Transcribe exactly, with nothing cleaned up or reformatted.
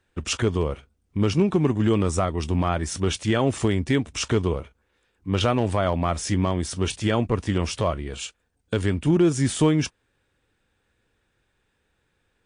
pescador, mas nunca mergulhou nas águas do mar, e Sebastião foi em tempo pescador. Mas já não vai ao mar. Simão e Sebastião partilham histórias, aventuras e sonhos.